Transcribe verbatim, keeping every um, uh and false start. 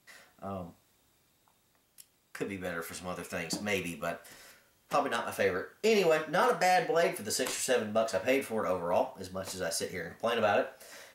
Um, could be better for some other things, maybe, but probably not my favorite. Anyway, not a bad blade for the six or seven bucks I paid for it overall, as much as I sit here and complain about it.